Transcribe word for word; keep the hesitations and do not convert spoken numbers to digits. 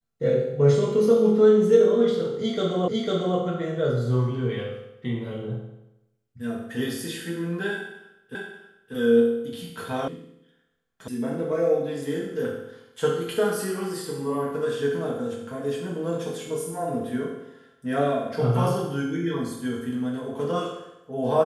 Ya başta otursam muhtemelen izlerim ama işte ilk adım ilk adım atmak beni biraz zorluyor ya filmlerde. Ya Prestij filminde e, iki kar ben de bayağı oldu izleyelim de çat iki tane sihirbaz işte bunlar arkadaş yakın arkadaş kardeşime bunların çatışmasını anlatıyor. Ya çok Aha. fazla duyguyu yansıtıyor film hani o kadar oha